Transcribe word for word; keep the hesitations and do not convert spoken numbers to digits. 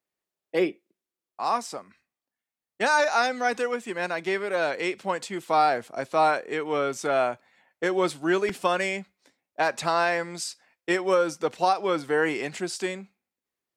Eight. Awesome. Yeah, I, I'm right there with you, man. I gave it a eight point two five. I thought it was uh, it was really funny at times. It was the plot was very interesting.